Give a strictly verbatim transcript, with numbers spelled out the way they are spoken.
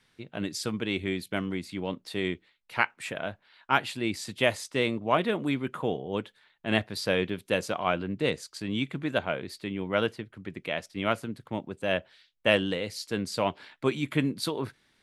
and it's somebody whose memories you want to capture, actually suggesting, why don't we record an episode of Desert Island Discs? And you could be the host and your relative could be the guest, and you ask them to come up with their their list and so on. But you can sort of